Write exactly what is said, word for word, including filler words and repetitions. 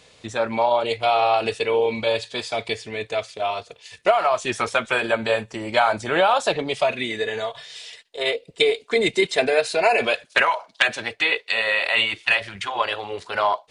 fisarmonica, le trombe, spesso anche strumenti a fiato. Però no, sì, sono sempre degli ambienti ganzi. L'unica cosa che mi fa ridere, no? È che quindi te ci andavi a suonare, beh, però penso che te eh, eri tra i più giovani comunque, no?